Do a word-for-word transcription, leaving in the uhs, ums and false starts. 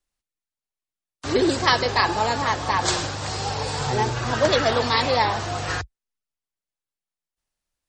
วิธีทาไปตามโทรทัศน์ตามแล้วทำผู้เห็นใครลงมาเถอะ